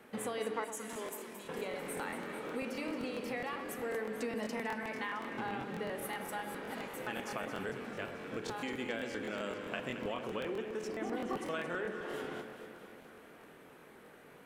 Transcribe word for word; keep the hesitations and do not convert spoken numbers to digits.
and sell you the parts and tools that you need to get inside. We do the teardowns. We're doing the teardown right now, um, the Samsung N X five hundred, yeah. Which a few of you guys are going to, I think, walk away with this camera. That's what I heard.